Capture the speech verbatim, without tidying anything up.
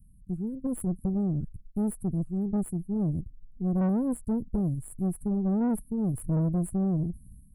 The hardness of the rock is to the hardness of wood, what a man's deep base is to a man's voice when it is low.